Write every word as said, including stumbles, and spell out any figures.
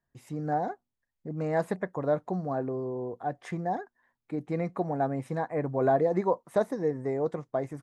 medicina me hace recordar como a lo a China, que tienen como la medicina herbolaria. Digo, se hace desde otros países